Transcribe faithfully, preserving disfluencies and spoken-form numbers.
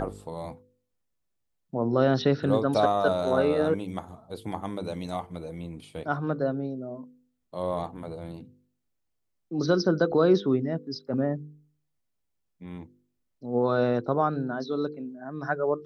عارفه اه. والله انا شايف اللي ان هو ده بتاع مسلسل كويس. امين مح... اسمه محمد امين او احمد امين مش فاكر. احمد امين، اه. اه احمد امين. المسلسل ده كويس وينافس كمان. مم. وطبعا عايز اقول لك ان اهم حاجه برضه